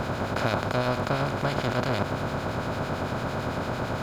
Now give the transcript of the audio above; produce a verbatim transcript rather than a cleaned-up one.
ค่ะก็ก็ไม่คิดว่าจะ